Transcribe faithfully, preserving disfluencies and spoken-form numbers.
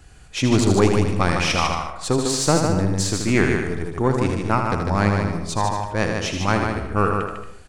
She was awakened by a shock, so sudden and severe that if Dorothy had not been lying on the soft bed, she might have been hurt.